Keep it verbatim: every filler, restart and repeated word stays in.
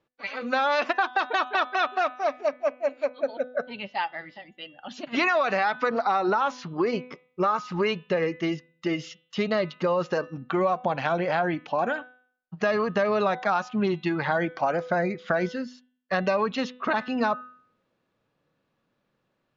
No. Take a shot for every time you say no. You know what happened uh, last week? Last week, the, these these teenage girls that grew up on Harry Harry Potter, they were they were like asking me to do Harry Potter phrases, and they were just cracking up.